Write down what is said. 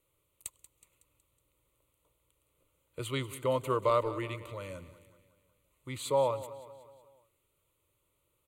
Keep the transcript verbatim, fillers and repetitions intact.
As we've gone through our Bible reading plan, we saw